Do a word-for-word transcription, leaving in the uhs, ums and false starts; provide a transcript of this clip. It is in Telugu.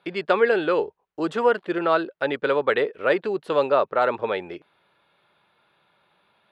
ఇది తమిళంలో ఉఝవర్ తిరునాల్ అని పిలువబడే రైతు ఉత్సవంగా ప్రారంభమైంది.